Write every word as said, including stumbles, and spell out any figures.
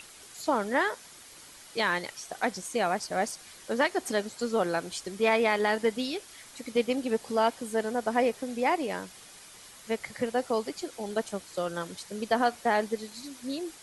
Sonra yani işte acısı yavaş yavaş. Özellikle tragüste zorlanmıştım. Diğer yerlerde değil. Çünkü dediğim gibi kulağı kızlarına daha yakın bir yer ya. Ve kıkırdak olduğu için onda çok zorlanmıştım. Bir daha deldirici miyim